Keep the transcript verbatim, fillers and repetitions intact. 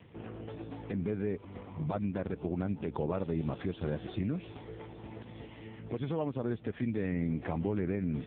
en vez de banda repugnante, cobarde y mafiosa de asesinos? Pues eso vamos a ver este fin de en Cambolle Ben.